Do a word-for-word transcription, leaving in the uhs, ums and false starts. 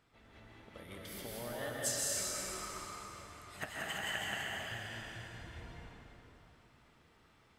Wait for it.